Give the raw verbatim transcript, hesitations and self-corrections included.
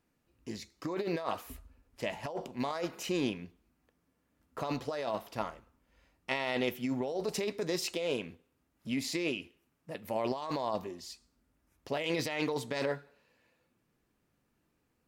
is good enough to help my team come playoff time. And if you roll the tape of this game, you see that Varlamov is playing his angles better.